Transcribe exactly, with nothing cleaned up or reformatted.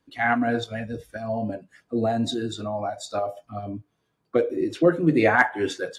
cameras and the film and the lenses and all that stuff. Um, but it's working with the actors that's